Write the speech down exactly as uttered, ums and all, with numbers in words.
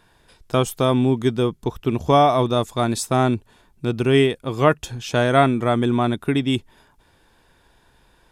تاسو ته موږ د پښتونخوا او د افغانستان د درې غټ شاعران را مېلمانه کړي دي.